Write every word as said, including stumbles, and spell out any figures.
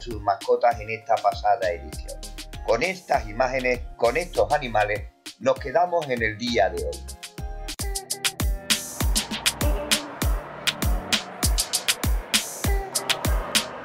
sus mascotas en esta pasada edición. Con estas imágenes, con estos animales, nos quedamos en el día de hoy.